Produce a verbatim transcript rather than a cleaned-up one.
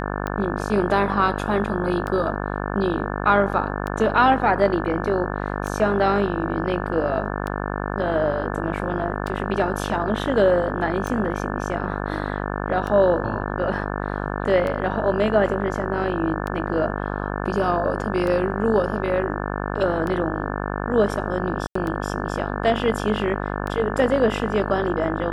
女性，但是她穿成了一个女阿尔法，就阿尔法在里边就相当于那个呃怎么说呢，就是比较强势的男性的形象，然后呃对，然后 Omega 就是相当于那个比较特别弱、特别呃那种弱小的女性形象。但是其实这个在这个世界观里边，就